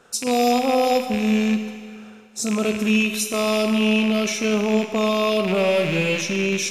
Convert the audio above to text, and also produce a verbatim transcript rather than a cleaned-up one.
slavit z mrtvých vstání našeho Pána Ježíše